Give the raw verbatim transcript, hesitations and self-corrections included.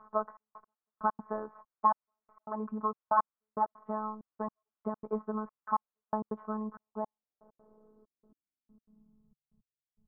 classes. So many people thought that Stone is the most common language learning program.